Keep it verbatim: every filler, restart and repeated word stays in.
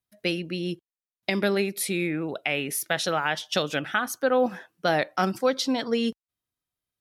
baby Emberly to a specialized children's hospital, but unfortunately,